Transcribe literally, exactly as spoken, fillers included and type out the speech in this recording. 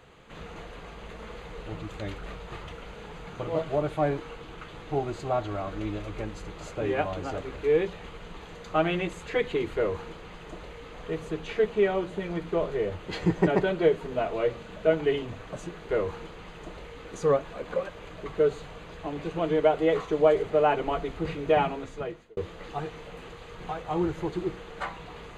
What do you think? What, what, what if I pull this ladder out, lean it against it to stabilise it? Yeah, that'd be good. I mean, it's tricky, Phil. It's a tricky old thing we've got here. No, don't do it from that way. Don't lean, Phil. It's all right, I've got it. Because I'm just wondering about the extra weight of the ladder might be pushing down on the slates, Phil. I, I, I would have thought it would